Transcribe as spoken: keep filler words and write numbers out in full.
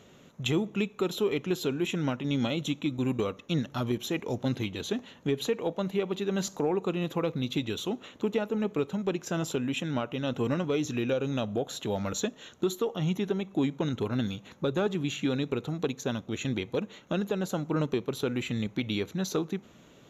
જેવું ક્લિક કરશો એટલે સોલ્યુશન માટેની માય જીકે ગુરુ ડોટ ઇન આ વેબસાઇટ ઓપન થઈ જશે। વેબસાઇટ ઓપન થયા પછી તમે સ્ક્રોલ કરીને થોડાક નીચે જશો તો ત્યાં તમને પ્રથમ પરીક્ષાના સોલ્યુશન માટેના ધોરણ વાઇઝ લીલા રંગના બોક્સ જોવા મળશે। દોસ્તો અહીંથી તમે કોઈ પણ ધોરણની બધા જ વિષયોની પ્રથમ પરીક્ષાના ક્વેશ્ચન પેપર અને તેના સંપૂર્ણ પેપર સોલ્યુશનની પીડીએફને સૌથી